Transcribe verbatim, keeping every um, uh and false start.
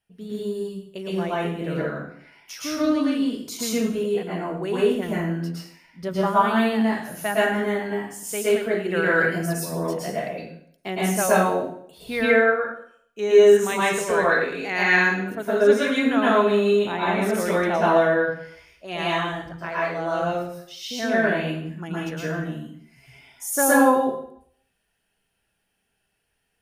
be a light leader, truly to be an awakened, divine, feminine, sacred leader in this world today. And, and so here is my story. And for those of you who know me, I am a storyteller, and I love sharing my journey. So